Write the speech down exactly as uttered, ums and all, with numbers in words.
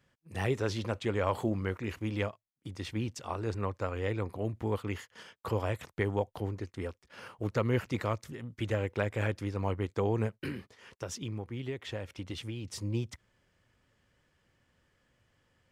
Nein, das ist natürlich auch kaum möglich, weil ja in der Schweiz alles notariell und grundbuchlich korrekt beurkundet wird. Und da möchte ich gerade bei dieser Gelegenheit wieder mal betonen, dass Immobiliengeschäft in der Schweiz nicht